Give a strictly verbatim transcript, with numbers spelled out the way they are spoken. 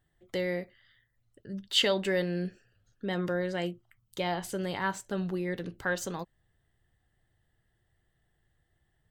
They're children members, I guess, and they ask them weird and personal